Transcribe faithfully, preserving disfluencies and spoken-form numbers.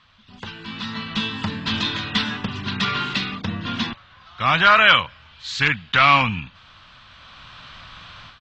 कहाँ जा रहे हो? Sit down.